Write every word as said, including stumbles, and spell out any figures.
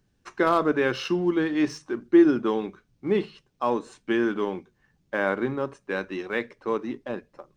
Aufgabe der Schule ist Bildung, nicht Ausbildung, erinnert der Direktor die Eltern.